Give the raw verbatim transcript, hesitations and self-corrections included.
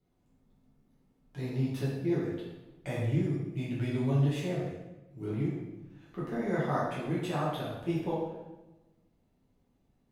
They need to hear it, and you need to be the one to share it. Will you? Prepare your heart to reach out to people